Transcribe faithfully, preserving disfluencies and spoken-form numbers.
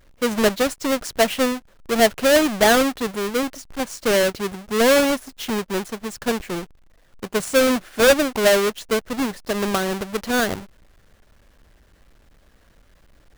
his majestic expression would have carried down to the latest posterity the glorious achievements of his country, with the same fervent glow which they produced in the mind of the time.